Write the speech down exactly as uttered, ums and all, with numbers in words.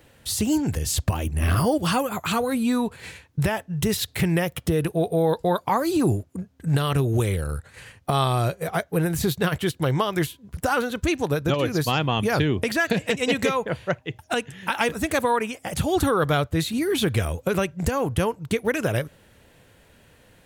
seen this by now. How how are you that disconnected, or or, or are you not aware? Uh, I, and this is not just my mom. There's thousands of people that, that no, do this. No, it's my mom yeah, too. Exactly. And, and you go, right. like, I, I think I've already told her about this years ago. Like, no, don't get rid of that. I,